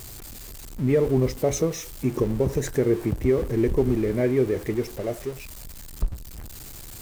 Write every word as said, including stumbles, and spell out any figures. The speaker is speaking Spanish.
Vi algunos pasos y con voces que repitió el eco milenario de aquellos palacios